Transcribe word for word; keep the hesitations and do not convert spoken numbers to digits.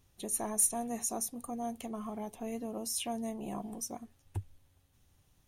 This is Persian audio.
مدرسه هستند احساس میکنند که مهارتهای درست را نمیآموزند.